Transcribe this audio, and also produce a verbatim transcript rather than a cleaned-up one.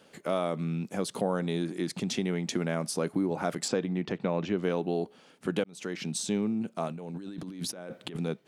um, House Corrin is, is continuing to announce, like, we will have exciting new technology available for demonstration soon. Uh, no one really believes that, given that